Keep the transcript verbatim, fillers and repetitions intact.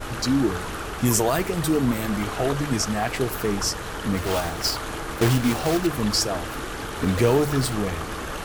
doer. He is like unto a man beholding his natural face in a glass. For he beholdeth himself, and goeth his way,